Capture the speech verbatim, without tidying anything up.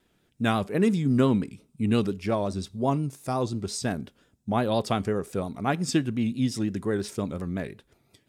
Now, if any of you know me, you know that Jaws is one thousand percent my all-time favorite film, and I consider it to be easily the greatest film ever made.